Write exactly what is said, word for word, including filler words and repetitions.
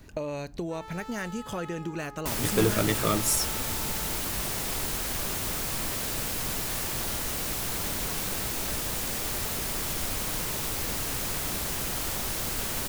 เอ่อตัวพนักงานที่คอยเดินดูแลตลอดไม่ใช่